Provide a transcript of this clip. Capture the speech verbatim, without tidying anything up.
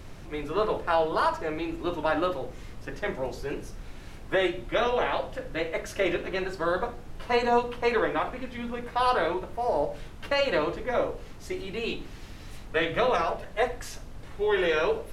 means little. Paulatia means little by little. It's a temporal sense. They go out, they excated, again this verb, cato, catering, not to be confused with cato, the fall, cato, to go, C E D. They go out, ex poilio,